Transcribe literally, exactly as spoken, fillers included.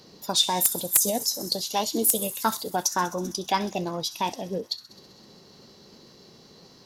Verschleiß reduziert und durch gleichmäßige Kraftübertragung die Ganggenauigkeit erhöht.